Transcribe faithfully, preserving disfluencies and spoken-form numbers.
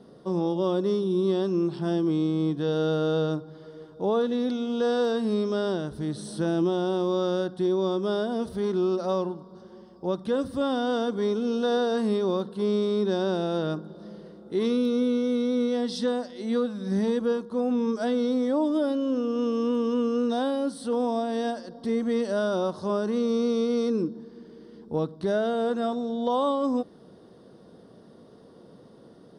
غنيا حميدا ولله ما في السماوات وما في الأرض وكفى بالله وكيلا إن يشأ يذهبكم أيها الناس ويأت بآخرين وكان الله